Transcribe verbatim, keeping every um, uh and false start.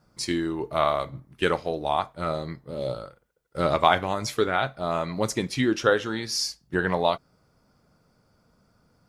to um, get a whole lot um, uh, of I bonds for that. Um, once again, two-year treasuries, you're going to lock